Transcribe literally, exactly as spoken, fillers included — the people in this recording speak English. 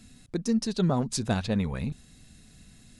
But didn't it amount to that anyway?